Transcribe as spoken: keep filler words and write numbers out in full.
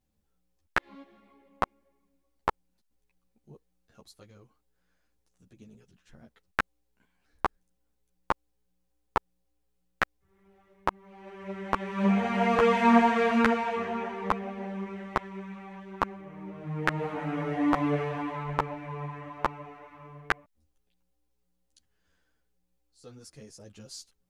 Whoop, helps if I go to the beginning of the track. So in this case, I just